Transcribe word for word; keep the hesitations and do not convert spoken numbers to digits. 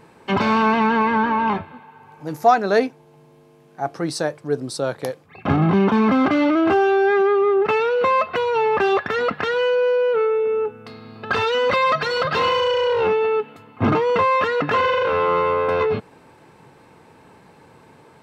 And then finally, our preset rhythm circuit.